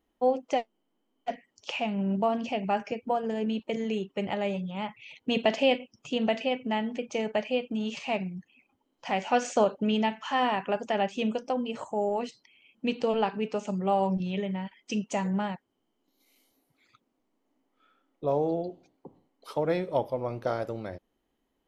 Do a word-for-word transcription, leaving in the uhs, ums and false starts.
เขาจะแข่งบอลแข่งบาสเกตบอลเลยมีเป็นลีกเป็นอะไรอย่างเงี้ยมีประเทศทีมประเทศนั้นไปเจอประเทศนี้แข่งถ่ายทอดสดมีนักพากย์แล้วก็แต่ละทีมก็ต้องมีโค้ชมีตัวหลักมีตัวสำรองอย่างนี้เลยนะจริงจังมากแล้วเขาได้ออกกำลังกายตรงไหน